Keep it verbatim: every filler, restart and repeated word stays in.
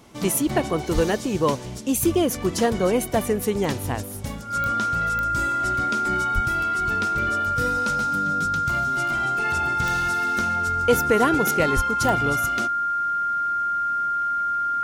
Participa con tu donativo y sigue escuchando estas enseñanzas. Esperamos que al escucharlos